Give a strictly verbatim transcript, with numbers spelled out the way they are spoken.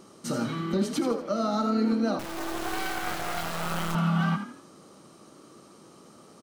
There's two, uh, I don't even know.